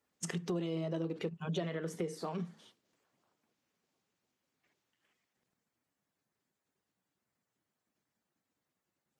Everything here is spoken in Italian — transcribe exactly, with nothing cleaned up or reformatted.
Scrittore, dato che più o meno il genere è lo stesso?